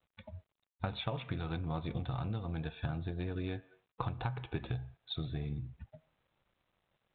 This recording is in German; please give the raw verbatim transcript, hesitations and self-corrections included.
Als Schauspielerin war sie unter anderem in der Fernsehserie "Kontakt bitte" zu sehen.